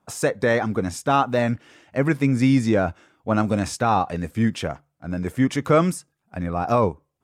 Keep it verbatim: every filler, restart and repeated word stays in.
a set day. I'm going to start then. Everything's easier when I'm going to start in the future. And then the future comes and you're like, oh,